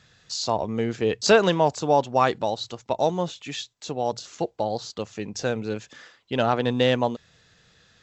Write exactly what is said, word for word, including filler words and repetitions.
sort of move it certainly more towards white ball stuff, but almost just towards football stuff in terms of, you know, having a name on